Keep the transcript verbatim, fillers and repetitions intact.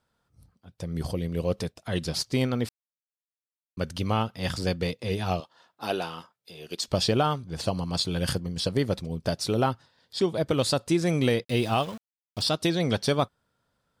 אתם יכולים לראות את iJustine, אני מדגימה איך זה ב-איי אר על הרצפה שלה, ואפשר ממש ללכת במשאבי, ואתם רואים את ההצללה. שוב, אפל עושה טיזינג ל-איי אר, עושה טיזינג לצבע